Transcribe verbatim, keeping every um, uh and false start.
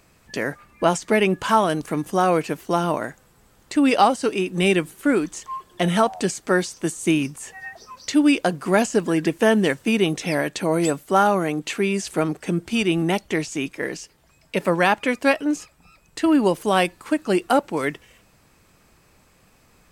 while spreading pollen from flower to flower. Tui also eat native fruits and help disperse the seeds. Tui aggressively defend their feeding territory of flowering trees from competing nectar seekers. If a raptor threatens, Tui will fly quickly upward